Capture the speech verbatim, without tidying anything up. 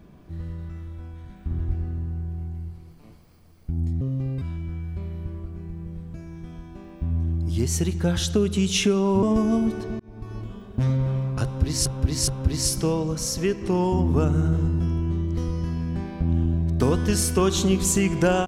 Есть река, что течет от престола святого, тот источник всегда